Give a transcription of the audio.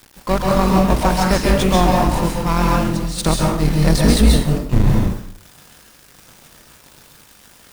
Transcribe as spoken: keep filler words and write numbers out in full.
godt komme og faktisk have et ønske om at få partneren til at stoppe det. Altså, hvis vi